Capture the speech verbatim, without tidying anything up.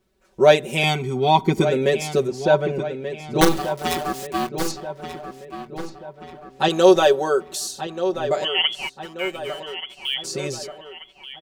right hand who walketh in the midst of the seven gold. I know thy works. I know thy works. I know thy works. Sees